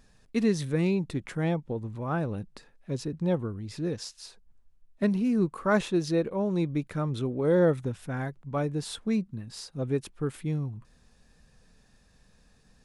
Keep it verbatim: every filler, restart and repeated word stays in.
It is vain to trample the violent, as it never resists, and he who crushes it only becomes aware of the fact by the sweetness of its perfume.